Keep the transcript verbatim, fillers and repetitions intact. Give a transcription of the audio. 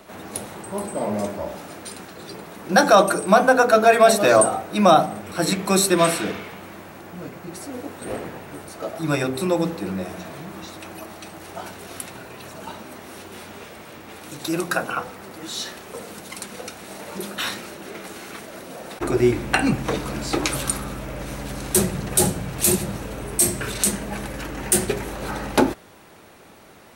なんか真ん中かかりましたよ。今端っこしてます。今よっつ残ってるね。いけるかな。よし。ここでいい。うん。